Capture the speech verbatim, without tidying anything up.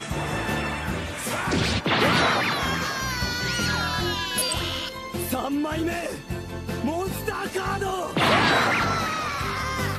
さんまいめモンスターカード。